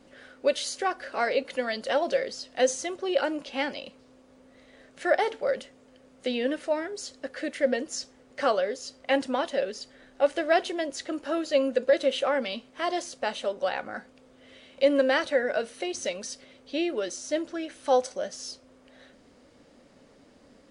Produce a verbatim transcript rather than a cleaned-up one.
which struck our ignorant elders as simply uncanny. For Edward, the uniforms, accoutrements, colours, and mottos of the regiments composing the British army had a special glamour. In the matter of facings he was simply faultless.